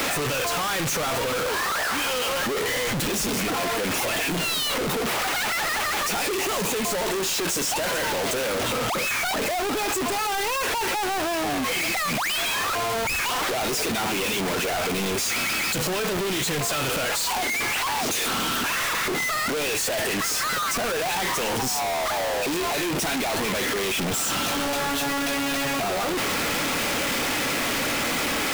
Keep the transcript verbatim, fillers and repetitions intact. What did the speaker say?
for the time traveler. This is not a good plan. Typhon thinks all this shit's hysterical, too. Everyone's a die! God, this could not be any more Japanese. Deploy the Looney Tunes sound effects. Wait a second. Pterodactyls. I knew time got me by creationists.